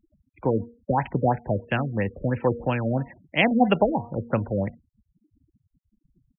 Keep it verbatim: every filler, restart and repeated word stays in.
scored back-to-back touchdowns, made twenty-four twenty-one, and had the ball at some point.